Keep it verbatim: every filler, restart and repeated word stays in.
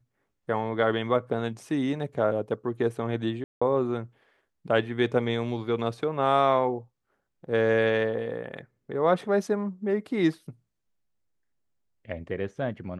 que é um lugar bem bacana de se ir, né, cara? Até por questão religiosa. Dá de ver também o Museu Nacional. É... Eu acho que vai ser meio que isso. É interessante, mano.